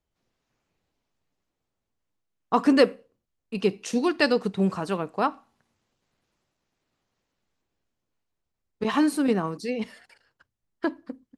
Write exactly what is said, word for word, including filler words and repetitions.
아, 근데 이게 죽을 때도 그 돈 가져갈 거야? 왜 한숨이 나오지?